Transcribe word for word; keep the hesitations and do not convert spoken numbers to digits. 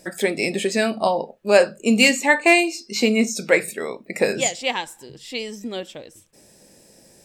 break through in the industry soon. Oh, well, in this her case, she needs to break through because... Yeah, she has to. She has no choice.